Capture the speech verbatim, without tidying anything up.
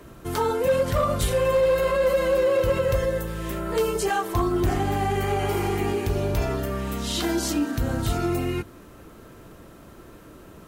风雨同去，鳞甲风雷，身心何惧。